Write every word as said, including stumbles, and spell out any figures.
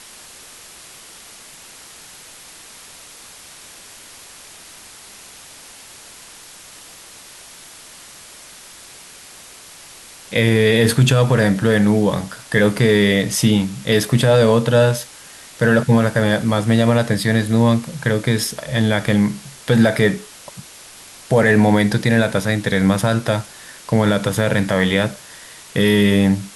Eh, he escuchado, por ejemplo, de Nubank. Creo que sí. He escuchado de otras, pero la- como la que me- más me llama la atención es Nubank. Creo que es en la que, el- pues la que por el momento tiene la tasa de interés más alta, como la tasa de rentabilidad. Eh,